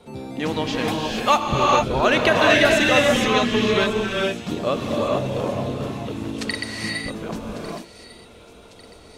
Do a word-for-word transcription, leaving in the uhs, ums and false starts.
Et on enchaîne. Ah d'accord, allez quatre de dégâts, c'est gratuit, regarde ce que je fais. Hop, voilà.